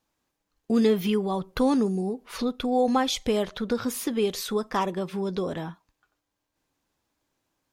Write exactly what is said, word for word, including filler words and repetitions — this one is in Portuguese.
O navio autônomo flutuou mais perto de receber sua carga voadora.